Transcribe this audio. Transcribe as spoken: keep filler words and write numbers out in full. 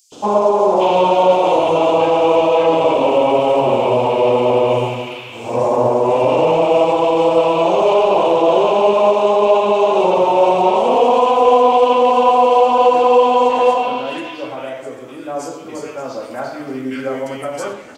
Now this is what it sounds like. Matthew, will you do that one more time?